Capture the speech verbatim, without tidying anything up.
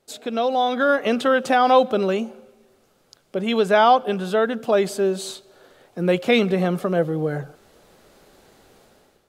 could no longer enter a town openly, but he was out in deserted places, and they came to him from everywhere.